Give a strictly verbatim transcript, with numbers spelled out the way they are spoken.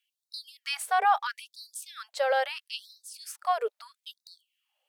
ଦେଶର ଅଧିକାଂଶ ଅଞ୍ଚଳରେ ଏହି ଶୁଷ୍କ ଋତୁ ଅଟେ।